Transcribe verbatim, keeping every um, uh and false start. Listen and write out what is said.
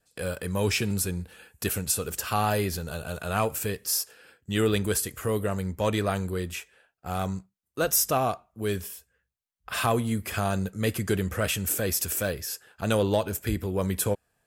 uh, emotions and different sort of ties and, and, and outfits, neurolinguistic programming, body language. Um, let's start with how you can make a good impression face to face. I know a lot of people, when we talk